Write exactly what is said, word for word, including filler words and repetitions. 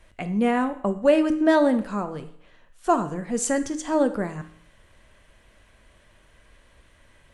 And now away with melancholy. Father has sent a telegram.